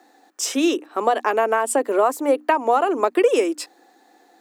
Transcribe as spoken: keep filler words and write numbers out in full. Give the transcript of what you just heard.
छी, हमर अनानासक रसमे एकटा मरल मकड़ी अछि।